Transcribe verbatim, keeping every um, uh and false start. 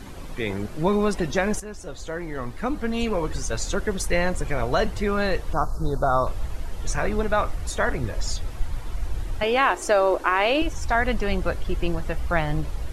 being, what was the genesis of starting your own company? What was the circumstance that kind of led to it? Talk to me about just how you went about starting this. Uh, yeah, so I started doing bookkeeping with a friend